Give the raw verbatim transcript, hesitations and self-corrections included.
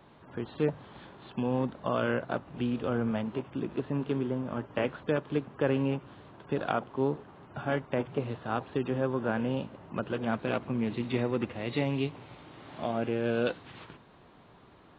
फिर से स्मूथ और अपबीट और रोमांटिक किस्म के मिलेंगे। और टैग्स पे आप क्लिक करेंगे तो फिर आपको हर टैग के हिसाब से जो है वो गाने, मतलब यहाँ पर आपको म्यूज़िक जो है वो दिखाए जाएंगे। और